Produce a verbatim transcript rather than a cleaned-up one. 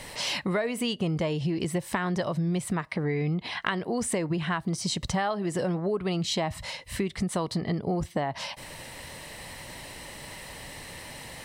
Rose Egande, who is the founder of Miss Macaroon. And also we have Natisha Patel, who is an award-winning chef, food consultant and author.